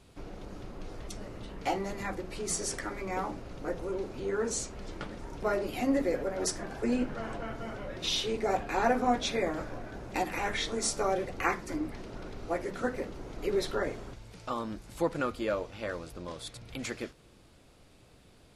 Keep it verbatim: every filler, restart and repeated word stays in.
and then have the pieces coming out like little ears. By the end of it, when it was complete, she got out of our chair and actually started acting like a cricket. It was great. Um, for Pinocchio, hair was the most intricate